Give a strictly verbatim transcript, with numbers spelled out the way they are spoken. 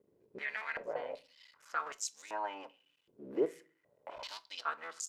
You know what I'm saying? So it's really, this helped me understand